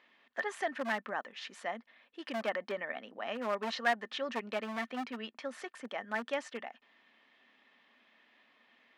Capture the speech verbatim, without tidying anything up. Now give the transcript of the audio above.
"Let us send for my brother," she said. "He can get a dinner anyway, or we shall have the children getting nothing to eat till six again, like yesterday."